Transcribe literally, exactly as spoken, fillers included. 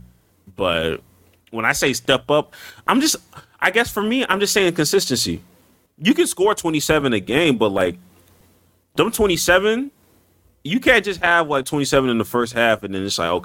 But when I say step up, I'm just, I guess for me, I'm just saying consistency. You can score twenty-seven a game, but like them twenty-seven, you can't just have like twenty-seven in the first half and then it's like,